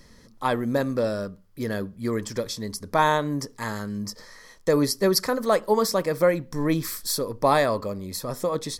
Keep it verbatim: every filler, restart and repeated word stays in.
I remember, you know, your introduction into the band, and there was there was kind of like almost like a very brief sort of biog on you. So I thought I'd just